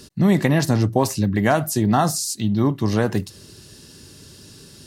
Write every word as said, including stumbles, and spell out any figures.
Ну и, конечно же, после облигаций у нас идут уже такие